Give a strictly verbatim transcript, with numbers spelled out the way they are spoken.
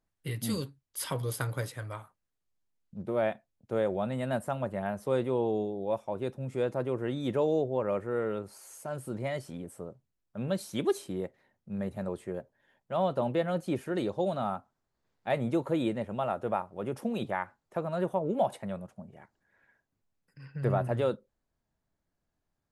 也嗯，就差不多三块钱吧。对对，我那年代三块钱，所以就我好些同学他就是一周或者是三四天洗一次，我们洗不起，每天都去。然后等变成计时了以后呢，哎，你就可以那什么了，对吧？我就充一下，他可能就花五毛钱就能充一下，对吧？他就嗯，